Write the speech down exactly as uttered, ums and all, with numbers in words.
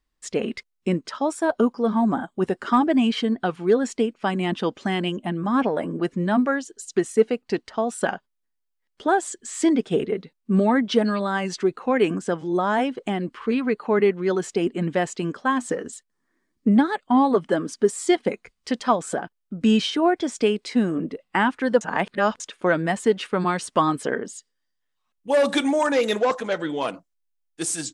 State in Tulsa, Oklahoma, with a combination of real estate financial planning and modeling with numbers specific to Tulsa, plus syndicated, more generalized recordings of live and pre-recorded real estate investing classes, not all of them specific to Tulsa. Be sure to stay tuned after the podcast for a message from our sponsors. Well, good morning and welcome, everyone. This is